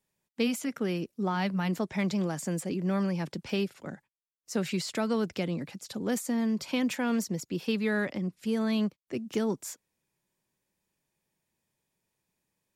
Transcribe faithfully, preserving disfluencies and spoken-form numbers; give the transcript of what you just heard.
Basically, live mindful parenting lessons that you normally have to pay for. So if you struggle with getting your kids to listen, tantrums, misbehavior, and feeling the guilt